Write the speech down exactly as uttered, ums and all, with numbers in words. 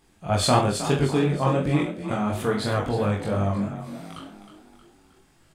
a sound that's typically on the beat. Uh, for example, like um,